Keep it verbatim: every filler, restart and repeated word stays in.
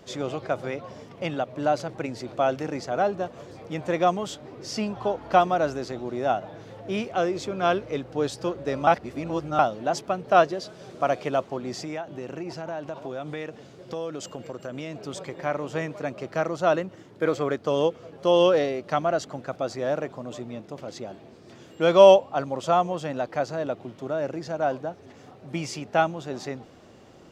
Delicioso café en la plaza principal de Risaralda y entregamos cinco cámaras de seguridad y adicional el puesto de máquinas, las pantallas para que la policía de Risaralda puedan ver todos los comportamientos, qué carros entran, qué carros salen, pero sobre todo, todo eh, cámaras con capacidad de reconocimiento facial. Luego almorzamos en la Casa de la Cultura de Risaralda, visitamos el centro